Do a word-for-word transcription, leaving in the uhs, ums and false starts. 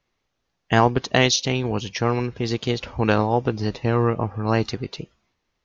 Albert Einstein was a German physicist who developed the theory of relativity.